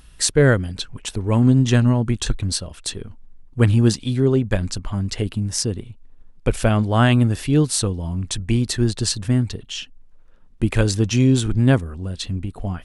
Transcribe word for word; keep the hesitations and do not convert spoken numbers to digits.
experiment which the Roman general betook himself to, when he was eagerly bent upon taking the city, but found lying in the field so long to be to his disadvantage, because the Jews would never let him be quiet.